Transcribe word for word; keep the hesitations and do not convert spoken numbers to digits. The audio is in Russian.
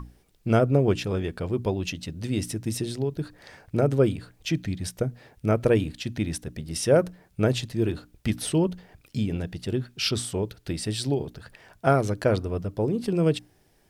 На одного человека вы получите двести тысяч злотых, на двоих четыреста, на троих четыреста пятьдесят, на четверых пятьсот и на пятерых шестьсот тысяч злотых. А за каждого дополнительного